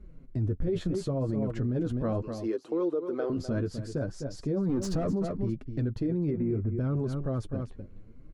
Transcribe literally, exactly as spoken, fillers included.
In the patient solving of tremendous problems, he had toiled up the mountainside of success, scaling its topmost peak and obtaining a view of the boundless prospect.